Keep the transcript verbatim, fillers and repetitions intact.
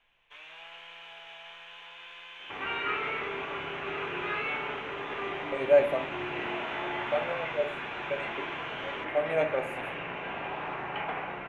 Dai, dai, fammi, fammi una classifica, fammi la classifica.